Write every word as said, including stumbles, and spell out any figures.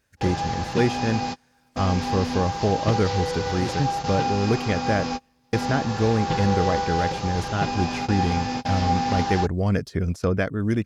gauging inflation um, for, for a whole other host of reasons. But when we're looking at that, it's not going in the right direction, and it's not retreating um, like they would want it to. And so that we're really